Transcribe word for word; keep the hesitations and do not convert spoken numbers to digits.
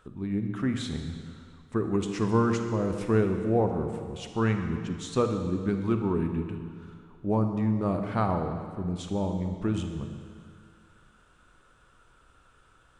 increasing, for it was traversed by a thread of water from a spring which had suddenly been liberated, one knew not how, from its long imprisonment.